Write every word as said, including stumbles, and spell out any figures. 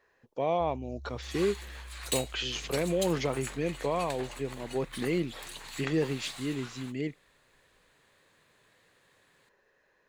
Pas à mon café. Donc, j- vraiment, j'arrive même pas à ouvrir ma boîte mail et vérifier les emails.